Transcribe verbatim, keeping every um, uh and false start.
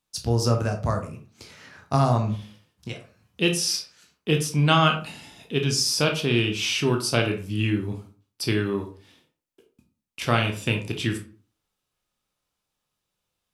principles of that party. Um, yeah. It's, it's not, it is such a short-sighted view to try and think that you've